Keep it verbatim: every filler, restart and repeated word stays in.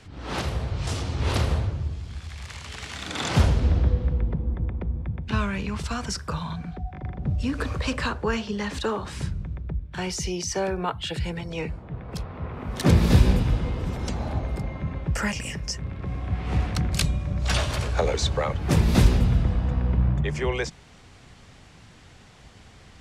Lara, your father's gone. You can pick up where he left off. I see so much of him in you. Brilliant. Hello, Sprout. If you're listening...